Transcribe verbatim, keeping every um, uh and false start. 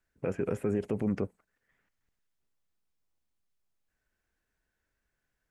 hasta hasta cierto punto.